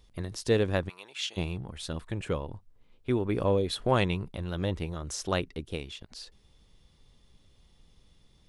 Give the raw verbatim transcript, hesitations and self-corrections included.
and instead of having any shame or self-control, he will be always whining and lamenting on slight occasions.